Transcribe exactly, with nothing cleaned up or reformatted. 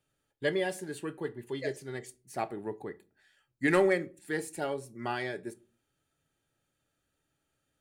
Let me ask you this real quick before you yes. get to the next topic real quick. You know when Fisk tells Maya this